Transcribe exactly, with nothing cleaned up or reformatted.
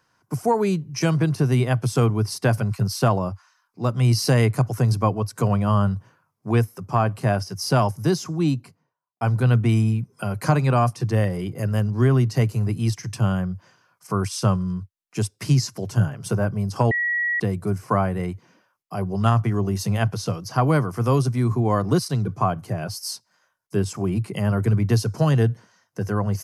Before we jump into the episode with Stefan Kinsella, let me say a couple things about what's going on with the podcast itself. This week, I'm going to be uh, cutting it off today and then really taking the Easter time for some just peaceful time. So that means Holy Day, Good Friday. I will not be releasing episodes. However, for those of you who are listening to podcasts this week and are going to be disappointed that there are only